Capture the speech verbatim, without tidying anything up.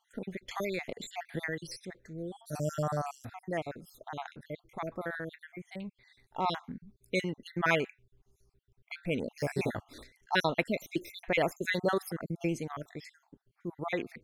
Queen Victoria set very strict rules, uh, kind of uh, very proper and everything, um, in, in my opinion. You know, um, I can't speak for anybody else because I know some amazing authors who, who write for